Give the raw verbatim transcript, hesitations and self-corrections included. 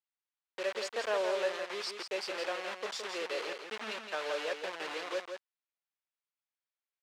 Per aquesta raó, l'enigmística generalment considera el pícnic hawaià com una llengua